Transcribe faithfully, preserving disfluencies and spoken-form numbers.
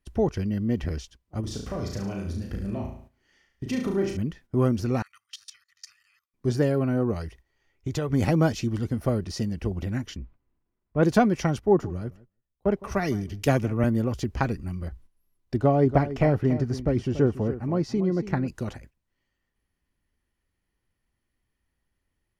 It's Portray near Midhurst. I was surprised how well it was nipping along. The Duke of Richmond, who owns the land on which the circuit is laid out, was there when I arrived. He told me how much he was looking forward to seeing the Talbot in action. By the time the transport arrived, quite a crowd had gathered around the allotted paddock number. The guy backed carefully into the space reserved for it, and my senior mechanic got out.